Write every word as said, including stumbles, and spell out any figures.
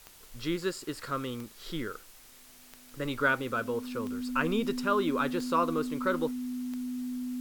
Jesus is coming here. Then he grabbed me by both shoulders. I need to tell you, I just saw the most incredible